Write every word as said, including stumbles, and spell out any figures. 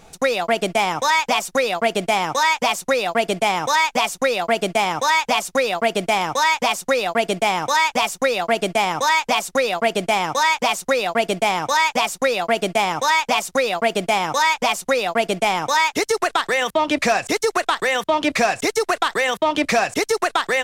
Real, break it down. What? That's real, break it down. What? That's real, break it down. What? That's real, break it down. What? That's real, break it down. What? That's real, break it down. What? That's real, break it down. What? That's real, break it down. What? That's real, break it down. What? That's real, break it down. What? That's real, break it down. What? That's real, break it down. What? Hit you with my real funky cuts. Hit you with my real funky cuts. Hit you with my real funky cuts. Hit you with my real